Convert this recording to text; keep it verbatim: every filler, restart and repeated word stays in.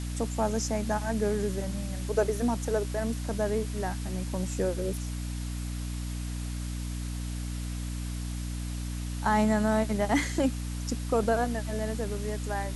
çok fazla şey daha görürüz eminim. Bu da bizim hatırladıklarımız kadarıyla hani konuşuyoruz. Aynen öyle. Küçük koda nelere sebebiyet verdi.